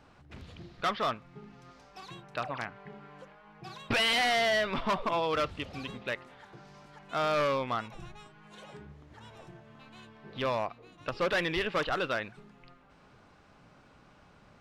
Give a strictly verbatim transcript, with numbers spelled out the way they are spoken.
Komm schon. Da ist noch einer. Bam! Oh, das gibt einen dicken Fleck. Oh, Mann. Ja, das sollte eine Lehre für euch alle sein.